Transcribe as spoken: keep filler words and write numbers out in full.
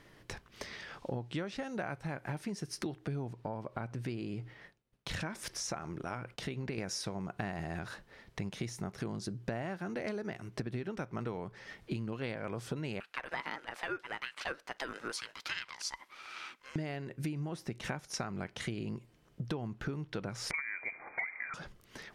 Och jag kände att här, här finns ett stort behov av att vi kraftsamlar kring det som är den kristna trons bärande element. Det betyder inte att man då ignorerar eller förnekar sin betydelse. Men vi måste kraftsamla kring de punkter där